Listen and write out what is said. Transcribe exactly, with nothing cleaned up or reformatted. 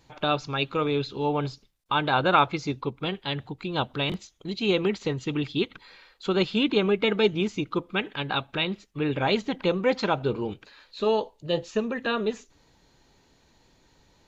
laptops, microwaves, ovens, and other office equipment and cooking appliances which emit sensible heat. So the heat emitted by these equipment and appliances will rise the temperature of the room. So the simple term is